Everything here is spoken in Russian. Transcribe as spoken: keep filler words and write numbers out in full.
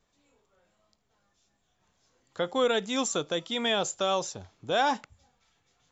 какой родился таким и остался да